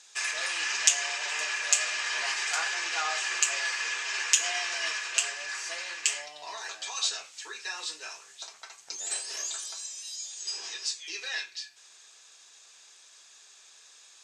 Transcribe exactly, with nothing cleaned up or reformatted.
All right, toss up three thousand dollars. It's event.